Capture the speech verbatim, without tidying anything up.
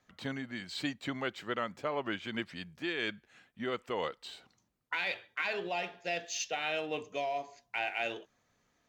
opportunity to see too much of it on television. If you did, your thoughts? I I like that style of golf. I, I